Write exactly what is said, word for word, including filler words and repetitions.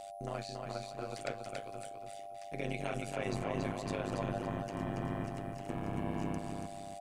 Nice, nice, nice, nice effect, effect, effect. Again, you can have any phase phase turned on.